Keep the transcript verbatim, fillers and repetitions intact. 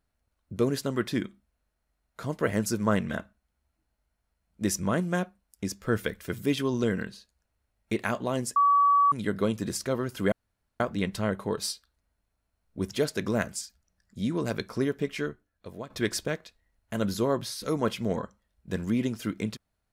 Bonus number two, comprehensive mind map. This mind map is perfect for visual learners. It outlines everything you're going to discover throughout the entire course. With just a glance, you will have a clear picture of what to expect and absorb so much more than reading through